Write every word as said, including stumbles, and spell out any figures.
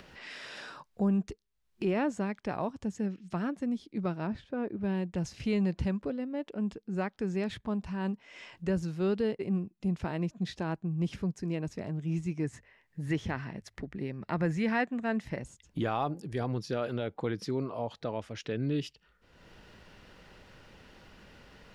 Und er sagte auch, dass er wahnsinnig überrascht war über das fehlende Tempolimit und sagte sehr spontan, das würde in den Vereinigten Staaten nicht funktionieren. Das wäre ein riesiges Sicherheitsproblem. Aber Sie halten dran fest. Ja, wir haben uns ja in der Koalition auch darauf verständigt,